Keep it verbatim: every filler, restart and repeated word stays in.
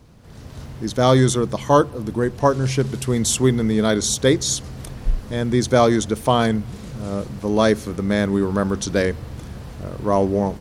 These values are at the heart of the great partnership between Sweden and the United States, and these values define uh, the life of the man we remember today, uh, Raoul Wallenberg.